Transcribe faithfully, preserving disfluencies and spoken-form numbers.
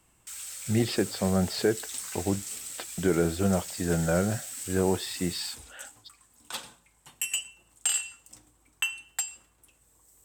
mille sept cent vingt-sept route de la Zone Artisanale, zéro six